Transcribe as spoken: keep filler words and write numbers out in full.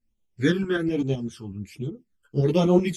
Verilmeyenleri de yanlış olduğunu düşünüyorum. Orada hani onun